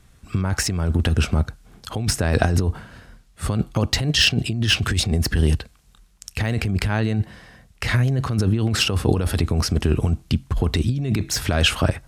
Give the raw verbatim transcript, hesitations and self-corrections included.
Maximal guter Geschmack. Homestyle, also von authentischen indischen Küchen inspiriert. Keine Chemikalien, keine Konservierungsstoffe oder Verdickungsmittel und die Proteine gibt's fleischfrei.